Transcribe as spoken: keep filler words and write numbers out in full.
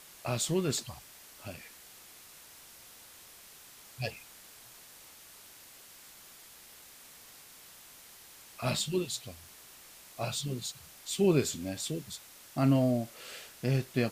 あ、そうですか。はい。はい。あ、そうですか。あ、そうですか。そうですね。そうです。あの、えーっと、やっ